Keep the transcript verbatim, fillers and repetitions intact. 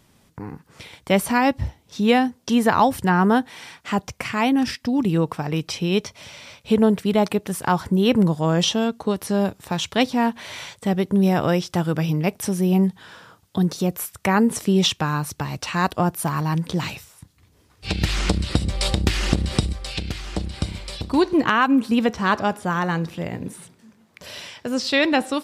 Deshalb hier diese Aufnahme hat keine Studioqualität. Hin und wieder gibt es auch Nebengeräusche, kurze Versprecher. Da bitten wir euch, darüber hinwegzusehen. Und jetzt ganz viel Spaß bei Tatort Saarland live. Guten Abend, liebe Tatort Saarland-Fans. Es ist schön, dass so